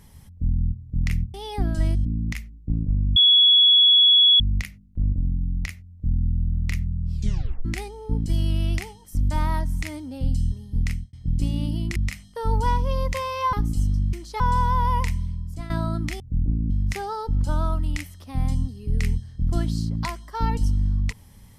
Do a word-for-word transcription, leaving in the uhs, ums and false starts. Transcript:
Human beings fascinate me, being the way they asked jar. Tell me, little ponies, can you push a cart?